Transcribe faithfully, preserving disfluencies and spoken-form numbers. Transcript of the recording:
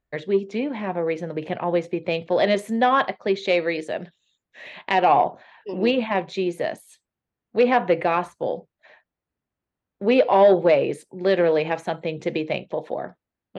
We do have a reason that we can always be thankful. And it's not a cliche reason at all. Mm-hmm. We have Jesus. We have the gospel. We always literally have something to be thankful for.